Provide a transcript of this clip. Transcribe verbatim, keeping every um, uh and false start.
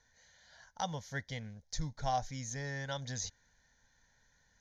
I'm a freaking two coffees in. I'm just